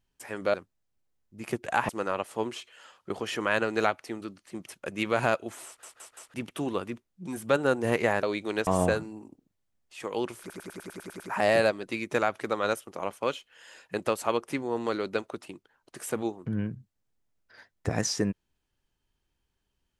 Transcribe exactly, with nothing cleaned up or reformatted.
فاهم بقى؟ دي كانت احسن ما نعرفهمش، ويخشوا معانا ونلعب تيم ضد تيم، بتبقى دي بقى اوف. دي بطولة، دي بالنسبة لنا النهائي يعني. لو يجوا ناس اه. مثلا، شعور في في الحياة لما تيجي تلعب كده مع ناس ما تعرفهاش، انت واصحابك تيم وهم اللي قدامكوا تيم، وتكسبوهم. مم. تحس ان